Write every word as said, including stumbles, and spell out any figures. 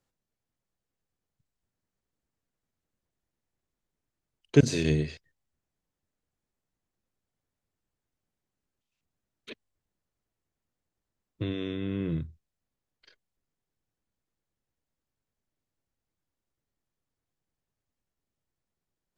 그지. 음,